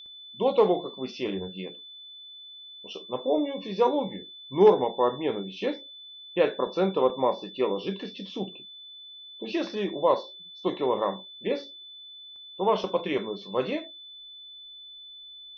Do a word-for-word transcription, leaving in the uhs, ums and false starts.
до того, как вы сели на диету. Напомню физиологию. Норма по обмену веществ пять процентов от массы тела жидкости в сутки. То есть если у вас сто килограмм вес, то ваша потребность в воде